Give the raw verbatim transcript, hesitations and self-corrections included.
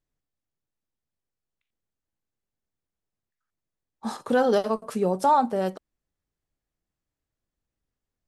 아, 그래서 내가 그 여자한테